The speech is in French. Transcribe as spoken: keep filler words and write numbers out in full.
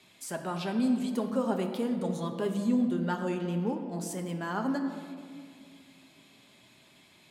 Sa Benjamine vit encore avec elle dans un pavillon de Mareuil-les-Maux, en Seine-et-Marne.